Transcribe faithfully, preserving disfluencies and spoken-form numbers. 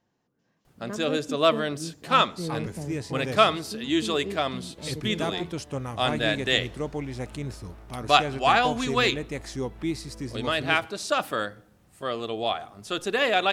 Until his deliverance comes. And when it comes, it usually comes speedily on that day. But while we wait, we might have to suffer for a little while. And so today I'd like